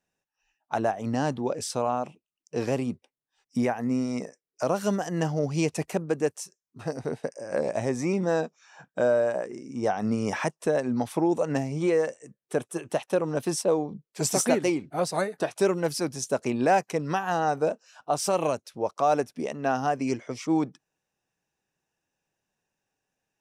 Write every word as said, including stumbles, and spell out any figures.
على عناد وإصرار غريب. يعني رغم أنه هي تكبدت هزيمة يعني حتى المفروض أنها هي تحترم نفسها وتستقيل، تحترم نفسها وتستقيل، لكن مع هذا أصرت وقالت بأن هذه الحشود